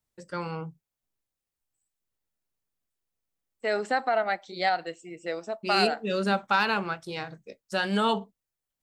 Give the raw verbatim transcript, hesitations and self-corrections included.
Es como... Se usa para maquillar, decir, se usa para... Sí, se usa para maquillarte. O sea, no